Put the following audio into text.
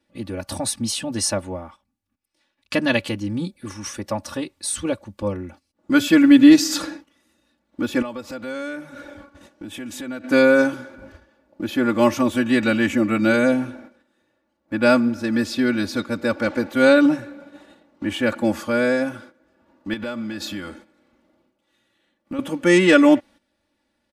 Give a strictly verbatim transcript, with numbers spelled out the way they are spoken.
et de la transmission des savoirs. Canal Académie vous fait entrer sous la coupole. Monsieur le ministre, monsieur l'ambassadeur, monsieur le sénateur, monsieur le grand chancelier de la Légion d'honneur, mesdames et messieurs les secrétaires perpétuels, mes chers confrères, mesdames, messieurs, notre pays a longtemps